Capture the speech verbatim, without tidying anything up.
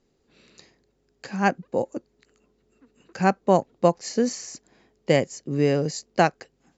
cardboard cardboard boxes that were stuck